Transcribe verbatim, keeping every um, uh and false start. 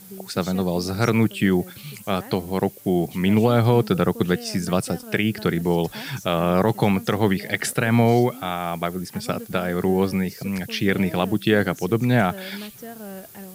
sa venoval zhrnutiu toho roku minulého, teda roku dvetisícdvadsaťtri, ktorý bol rokom trhových extrémov a bavili sme sa teda aj o rôznych čiernych labutiach a podobne. A